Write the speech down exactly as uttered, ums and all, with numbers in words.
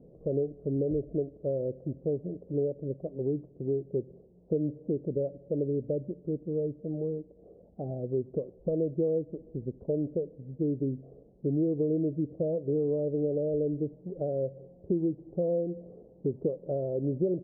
financial management uh, consultant coming up in a couple of weeks to work with FinSec about some of their budget preparation work. Uh, we've got Sunergize, which is a contractor to do the renewable energy plant. They're arriving on island this uh, two weeks' time. We've got uh, New Zealand